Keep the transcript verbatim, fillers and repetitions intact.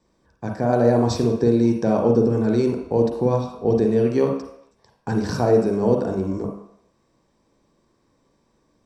הקהל היה מה שנותן לי את העוד אדרנלין, עוד כוח, עוד אנרגיות. אני חי את זה מאוד, אני